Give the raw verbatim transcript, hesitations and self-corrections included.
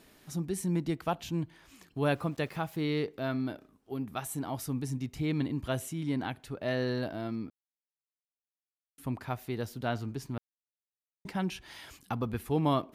so ein bisschen mit dir quatschen, woher kommt der Kaffee ähm, und was sind auch so ein bisschen die Themen in Brasilien aktuell ähm, vom Kaffee, dass du da so ein bisschen was kannst. Aber bevor wir